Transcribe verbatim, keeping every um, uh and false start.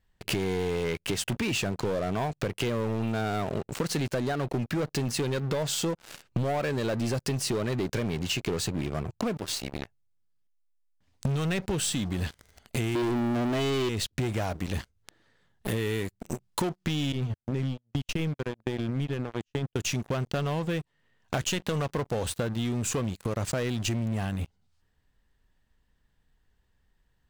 che, che stupisce ancora, no? Perché un, un, forse l'italiano con più attenzioni addosso muore nella disattenzione dei tre medici che lo seguivano. Com'è possibile? Non è possibile e non è spiegabile. Eh, Coppi nel dicembre del millenovecentocinquantanove accetta una proposta di un suo amico, Raffaele Geminiani.